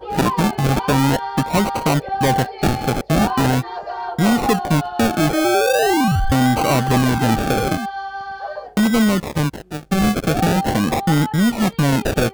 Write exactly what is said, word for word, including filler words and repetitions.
Even though